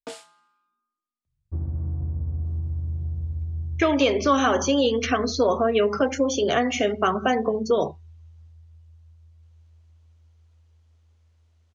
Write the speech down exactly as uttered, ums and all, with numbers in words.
重点做好经营场所和游客出行安全防范工作。